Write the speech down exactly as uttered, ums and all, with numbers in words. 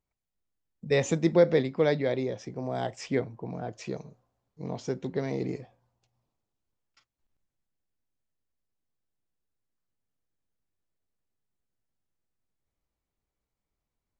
De ese tipo de películas yo haría, así como de acción, como de acción. No sé tú qué me dirías.